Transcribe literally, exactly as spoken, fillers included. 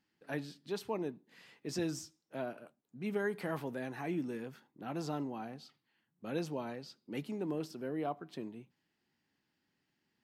I just wanted, it says, uh, be very careful then how you live, not as unwise, but as wise, making the most of every opportunity,